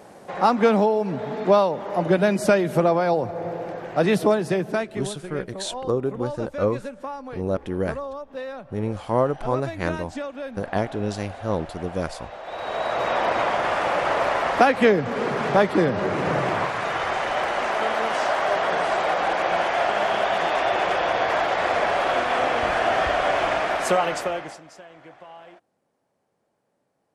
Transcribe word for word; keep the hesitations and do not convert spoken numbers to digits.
Lucifer exploded with an oath and leapt erect, leaning hard upon the handle that acted as a helm to the vessel. Thank you. Thank you. Sir Alex Ferguson saying goodbye.